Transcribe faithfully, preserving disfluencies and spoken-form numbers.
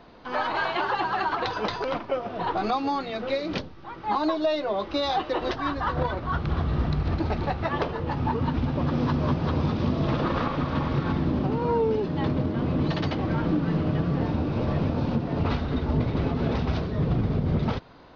And no money, okay? Money later, okay? After we finish the work.